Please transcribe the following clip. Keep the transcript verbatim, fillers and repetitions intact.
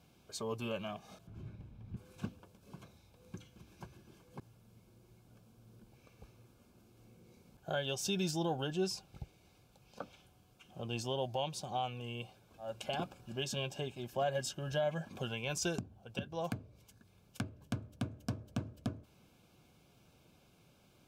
So we'll do that now. Alright, you'll see these little ridges, or these little bumps on the uh, cap. You're basically going to take a flathead screwdriver, put it against it, a dead blow.